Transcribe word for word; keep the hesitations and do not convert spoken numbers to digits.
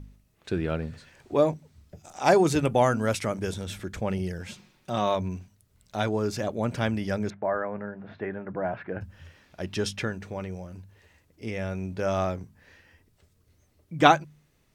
to the audience? Well, I was in the bar and restaurant business for twenty years. Um, I was at one time the youngest bar owner in the state of Nebraska. I just turned twenty-one, and uh, got